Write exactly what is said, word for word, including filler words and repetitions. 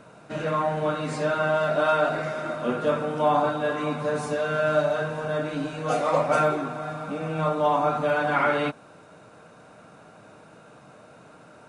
ونساء واتقوا الله الذي تساءلون به والأرحام إن الله كان عليكم